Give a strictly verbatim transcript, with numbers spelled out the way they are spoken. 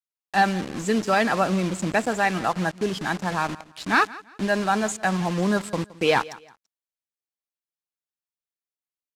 ähm, sind, sollen aber irgendwie ein bisschen besser sein und auch einen natürlichen Anteil haben. Na? Und dann waren das ähm, Hormone vom Pferd.